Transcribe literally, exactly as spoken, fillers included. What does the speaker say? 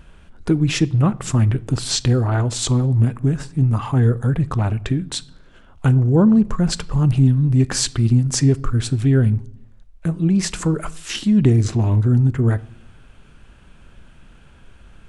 that we should not find it the sterile soil met with in the higher Arctic latitudes, I warmly pressed upon him the expediency of persevering, at least for a few days longer in the direct